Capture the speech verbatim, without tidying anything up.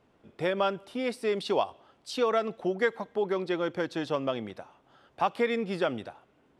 대만 티에스엠씨와 치열한 고객 확보 경쟁을 펼칠 전망입니다. 박혜린 기자입니다.